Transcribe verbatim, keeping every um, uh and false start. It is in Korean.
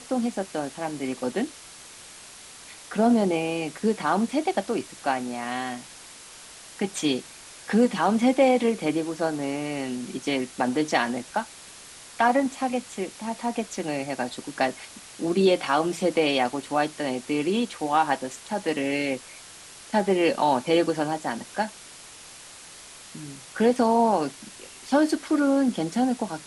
활동했었던 사람들이거든. 그러면은 그다음 세대가 또 있을 거 아니야. 그치? 그다음 세대를 데리고서는 이제 만들지 않을까? 다른 타겟층, 타, 타겟층을 해가지고, 그러니까 우리의 다음 세대의 야구 좋아했던 애들이 좋아하던 스타들을, 스타들을, 어, 데리고선 하지 않을까? 음, 그래서 선수 풀은 괜찮을 것 같긴